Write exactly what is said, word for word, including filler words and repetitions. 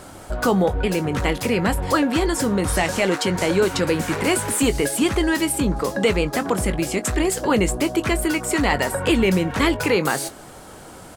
como Elemental Cremas o envíanos un mensaje al ochenta y ocho veintitrés setenta y siete noventa y cinco. De venta por servicio express o en estéticas seleccionadas. Elemental Cremas.